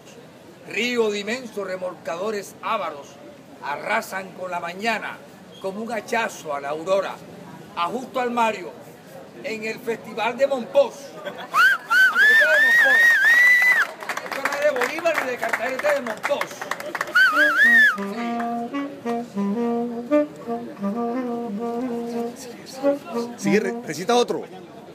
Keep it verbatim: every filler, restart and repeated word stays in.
Río de inmensos remolcadores ávaros arrasan con la mañana como un hachazo a la aurora. Ajusto al Mario en el Festival de Monpós. Esto no es de Bolívar ni de Cartagena, es de Monpós. Sí. Sigue, recita otro.